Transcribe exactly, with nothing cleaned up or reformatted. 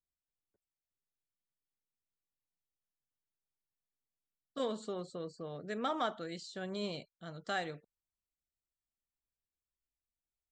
そうそうそうそう。で、ママと一緒に、あの、体力